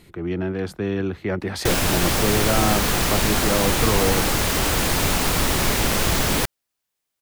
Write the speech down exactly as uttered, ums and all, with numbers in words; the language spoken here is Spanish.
que viene desde el gigante asiático. Nos puede dar Patricia otro